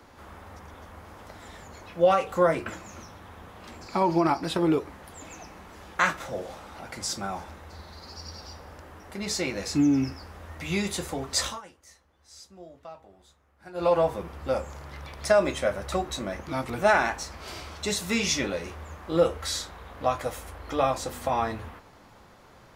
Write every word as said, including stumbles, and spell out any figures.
White grape. Hold one up, let's have a look. Apple, I can smell. Can you see this? Mm. Beautiful, tight, small bubbles. And a lot of them. Look. Tell me, Trevor, talk to me. Lovely. That, just visually, looks like a glass of fine